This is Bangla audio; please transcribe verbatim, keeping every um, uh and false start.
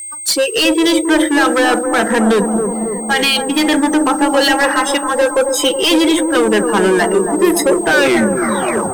এই জিনিসগুলো আসলে আমরা প্রাধান্য দিই, মানে নিজেদের মতো কথা বললে আমরা হাসি মজা করছি, এই জিনিসগুলো আমাদের ভালো লাগে, বুঝেছো?